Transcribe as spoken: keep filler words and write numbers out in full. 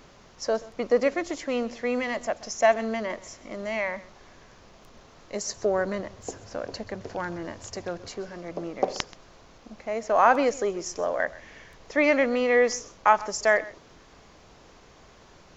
So the difference between three minutes up to seven minutes in there is four minutes. So it took him four minutes to go two hundred meters. Okay, so obviously he's slower. three hundred meters off the start